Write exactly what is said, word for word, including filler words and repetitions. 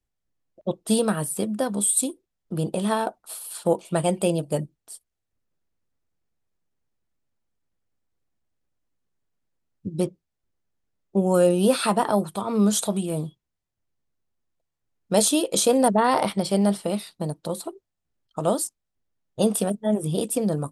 حطيه مع الزبده، بصي بينقلها في في مكان تاني بجد. بت... وريحه بقى وطعم مش طبيعي. ماشي، شلنا بقى، احنا شلنا الفراخ من الطاسه. خلاص. انتي مثلا زهقتي من المكرونه